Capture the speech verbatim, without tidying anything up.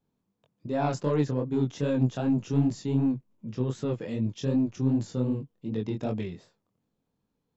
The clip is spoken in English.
There are stories about Bill Chen, Chan Chun Sing Joseph, and Chen Chun Seng in the database.